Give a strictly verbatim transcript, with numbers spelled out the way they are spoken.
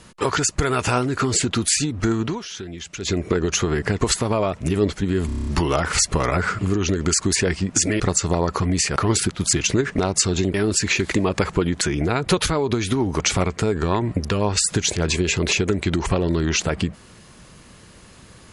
Okres prenatalny konstytucji był dłuższy niż przeciętnego człowieka. Powstawała niewątpliwie w bólach, w sporach, w różnych dyskusjach i zmian pracowała komisja konstytucyjnych na co dzień zmieniających się klimatach policyjna. To trwało dość długo, czwartego do stycznia dziewięćdziesiątego siódmego, kiedy uchwalono już taki